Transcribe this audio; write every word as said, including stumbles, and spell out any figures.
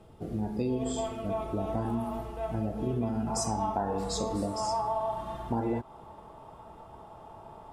Matius bab delapan ayat lima sampai sebelas. Marilah